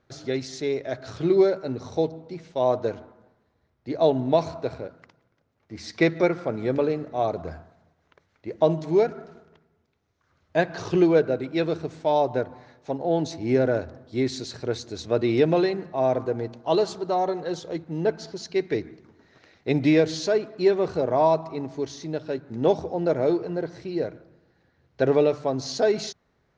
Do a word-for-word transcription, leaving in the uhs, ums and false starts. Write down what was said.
as jy sê, ek glo in God die Vader, die Almagtige, die Skepper van hemel en aarde? Die antwoord: ek glo dat die ewige Vader van ons Here Jesus Christus, wat die hemel en aarde met alles wat daarin is uit niks geskep het, en deur sy ewige raad en voorsienigheid nog onderhou en regeer, terwille van sy